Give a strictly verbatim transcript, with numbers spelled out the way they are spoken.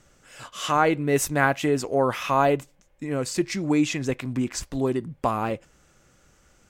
hide mismatches or hide, you know, situations that can be exploited by